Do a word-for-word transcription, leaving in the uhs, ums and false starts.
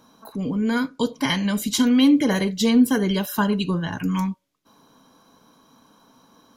Kun ottenne ufficialmente la reggenza degli affari di governo.